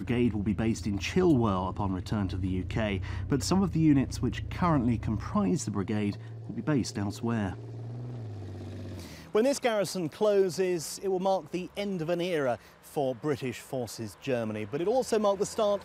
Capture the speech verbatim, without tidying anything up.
Brigade will be based in Chilwell upon return to the U K, but some of the units which currently comprise the brigade will be based elsewhere. When this garrison closes, it will mark the end of an era for British Forces Germany, but it will also mark the start